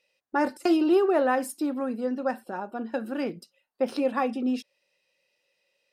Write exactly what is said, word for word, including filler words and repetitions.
Mae'r teulu welais di flwyddyn ddiwethaf yn hyfryd, felly rhaid i ni